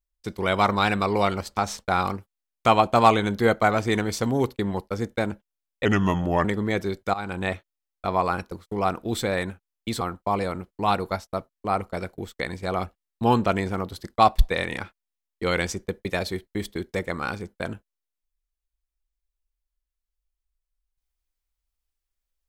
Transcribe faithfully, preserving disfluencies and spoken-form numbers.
se tulee varmaan enemmän luonnosta. Tämä on tav- tavallinen työpäivä siinä, missä muutkin, mutta sitten enemmän mua niin kuin mietityttää aina ne tavallaan, että kun sulla on usein ison paljon laadukasta, laadukkaita kuskeja, niin siellä on monta niin sanotusti kapteenia, joiden sitten pitäisi pystyä tekemään sitten